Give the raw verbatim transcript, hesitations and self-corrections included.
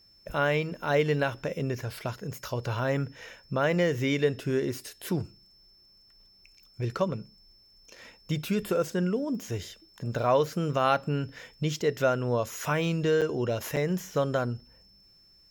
Ein Eile nach beendeter Schlacht ins traute Heim, meine Seelentür ist zu. Willkommen. Die Tür zu öffnen lohnt sich, denn draußen warten nicht etwa nur Feinde oder Fans, sondern